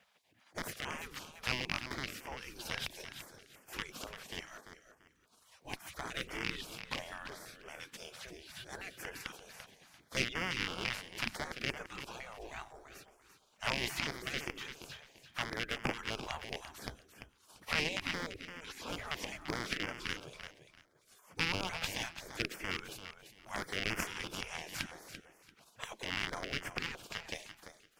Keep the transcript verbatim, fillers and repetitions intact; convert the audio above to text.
strive to make peaceful existence free from fear. What strategies, prayers, meditations, and exercises can you use to tap into the higher realms and receive messages from your departed loved ones? Creating a higher version of living. We will accept confused, working inside the answers. How can you know which path to take?